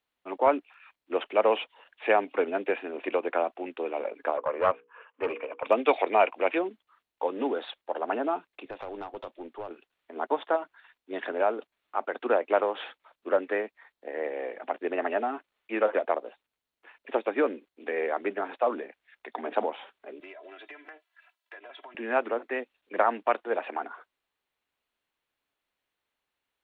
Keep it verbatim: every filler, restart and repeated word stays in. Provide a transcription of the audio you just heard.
con lo cual los claros sean predominantes en el cielo de cada punto de, la, de cada localidad de Vizcaya. Por tanto, jornada de recuperación con nubes por la mañana, quizás alguna gota puntual en la costa y en general apertura de claros durante eh, a partir de media mañana y durante la tarde. Esta situación de ambiente más estable que comenzamos el día uno de septiembre tendrá su continuidad durante gran parte de la semana.